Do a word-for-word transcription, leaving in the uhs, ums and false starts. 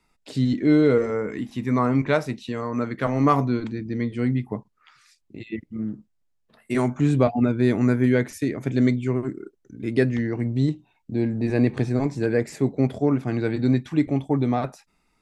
qui, eux, euh, et qui étaient dans la même classe et qui en avaient carrément marre de, de- des mecs du rugby, quoi. Et, et en plus, bah, on avait, on avait eu accès, en fait, les mecs du, ru- les gars du rugby de- des années précédentes, ils avaient accès au contrôle, enfin, ils nous avaient donné tous les contrôles de maths.